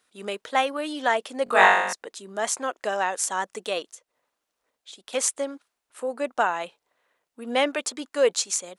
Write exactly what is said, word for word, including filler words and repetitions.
You may play where you like in the grounds, but you must not go outside the gate." She kissed them for goodbye. "Remember to be good," she said.